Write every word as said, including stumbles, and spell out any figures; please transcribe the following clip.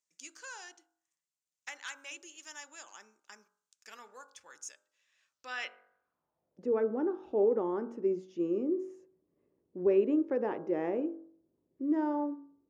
You could, and I maybe even I will. I'm I'm gonna work towards it. But do I want to hold on to these jeans, waiting for that day? No,